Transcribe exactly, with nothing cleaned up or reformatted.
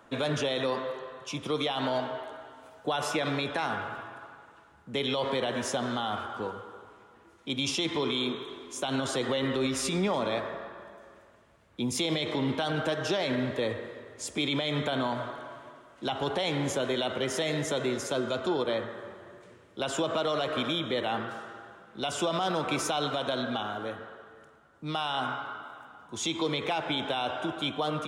Nel Vangelo ci troviamo quasi a metà dell'opera di San Marco. I discepoli stanno seguendo il Signore, insieme con tanta gente sperimentano la potenza della presenza del Salvatore, la sua parola che libera, la sua mano che salva dal male. Ma, così come capita a tutti quanti